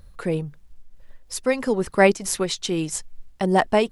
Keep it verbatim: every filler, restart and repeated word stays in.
Cream. Sprinkle with grated Swiss cheese and let bake